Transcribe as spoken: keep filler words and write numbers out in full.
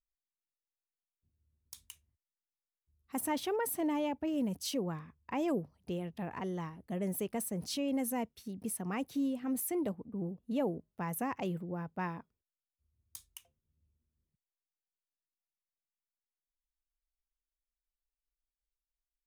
Hasashen masana ya bayyana cewa a yau da yardar Allah garin zai kasance na zafi bisa maki hamsin da hudu. Yau ba za a yi ruwa ba.